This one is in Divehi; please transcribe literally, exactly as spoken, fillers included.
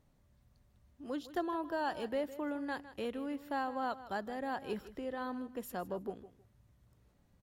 މުޖްތަމަޢުގައި އެބޭފުޅުންނަށް އެރުވިފައިވާ ޤަދަރާއި އިޙްތިރާމުގެ ސަބަބުން